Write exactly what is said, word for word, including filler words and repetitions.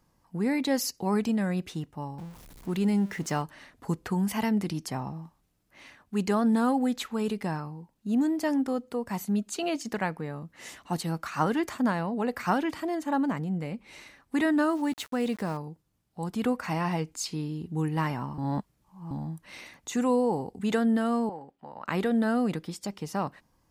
We're just ordinary people. 우리는 그저 보통 사람들이죠. We don't know which way to go. 이 문장도 또 가슴이 찡해지더라고요. 아, 제가 가을을 타나요? 원래 가을을 타는 사람은 아닌데. We don't know which way to go. 어디로 가야 할지 몰라요. 어, 어. 주로 we don't know, I don't know 이렇게 시작해서